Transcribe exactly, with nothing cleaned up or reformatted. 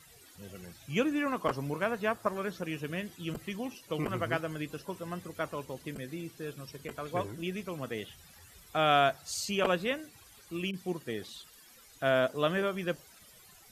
A més a més. Jo li diré una cosa, amb Morgades ja parlaré seriosament i amb Fígols, que alguna uh -huh. vegada m'ha dit, escolta, m'han trucat el que me dices, no sé què, tal qual, sí. li he dit el mateix. Uh, si a la gent li importés uh, la meva vida